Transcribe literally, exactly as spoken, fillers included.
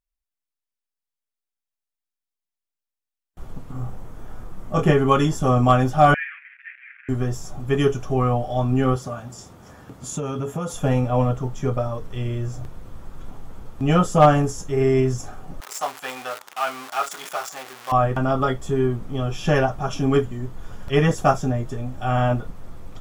Okay everybody, so my name is Harry. I'm going to do this video tutorial on neuroscience. So the first thing I want to talk to you about is neuroscience is something that I'm absolutely fascinated by, and I'd like to, you know, share that passion with you. It is fascinating, and